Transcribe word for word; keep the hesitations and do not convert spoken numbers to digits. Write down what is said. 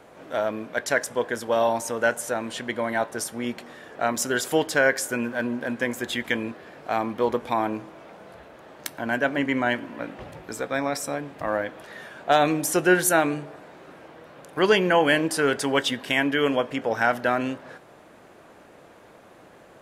um, a textbook as well, so that's um, should be going out this week. Um, so there's full text and, and, and things that you can um, build upon. And that may be my, is that my last slide? All right. Um, so there's um, really no end to, to what you can do and what people have done.